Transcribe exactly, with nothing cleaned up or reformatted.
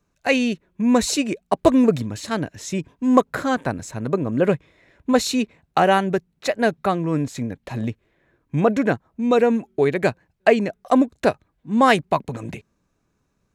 ꯑꯩ ꯃꯁꯤꯒꯤ ꯑꯄꯪꯕꯒꯤ ꯃꯁꯥꯟꯅ ꯑꯁꯤ ꯃꯈꯥ ꯇꯥꯅ ꯁꯥꯟꯅꯕ ꯉꯝꯂꯔꯣꯏ꯫ ꯃꯁꯤ ꯑꯔꯥꯟꯕ ꯆꯠꯅ-ꯀꯥꯡꯂꯣꯟꯁꯤꯡꯅ ꯊꯜꯂꯤ, ꯃꯗꯨꯅ ꯃꯔꯝ ꯑꯣꯏꯔꯒ ꯑꯩꯅ ꯑꯃꯨꯛꯇ ꯃꯥꯏ ꯄꯥꯛꯄ ꯉꯝꯗꯦ꯫